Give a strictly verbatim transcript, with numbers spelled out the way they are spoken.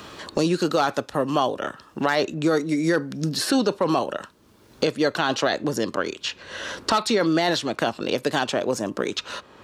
when you could go out the promoter, right? You're, you're, you're sue the promoter if your contract was in breach. Talk to your management company if the contract was in breach.